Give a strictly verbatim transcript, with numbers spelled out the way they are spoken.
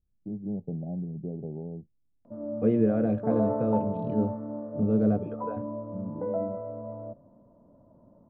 Sí, Bruno Fernández metió otro gol. Oye, pero ahora el Haaland está dormido. No toca la pelota.